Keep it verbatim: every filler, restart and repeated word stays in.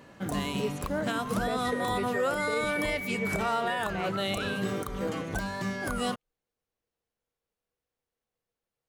Now come on the run if you call out my name.